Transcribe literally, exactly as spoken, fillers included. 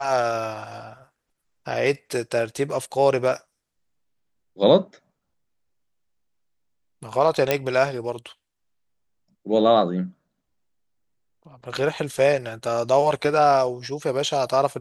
آه، أعيد ترتيب أفكاري بقى. غلط. غلط يا نجم الأهلي برضو. والله العظيم. من غير حلفان، أنت دور كده وشوف يا باشا هتعرف